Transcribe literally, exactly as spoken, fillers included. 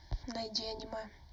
найди аниме